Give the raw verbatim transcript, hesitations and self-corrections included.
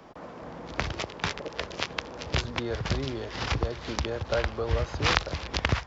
сбер привет я тебя так была света